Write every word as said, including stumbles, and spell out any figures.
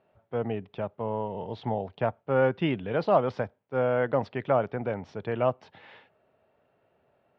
midcap och, och small cap. Tidigare så har vi sett uh, ganska klara tendenser till att